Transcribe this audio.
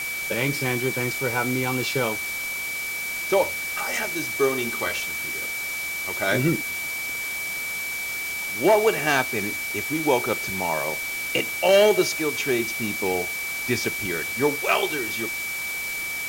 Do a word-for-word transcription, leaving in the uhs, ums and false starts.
Thanks, Andrew. Thanks for having me on the show. So I have this burning question for you, okay? Mm-hmm. What would happen if we woke up tomorrow and all the skilled trades people disappeared? Your welders, your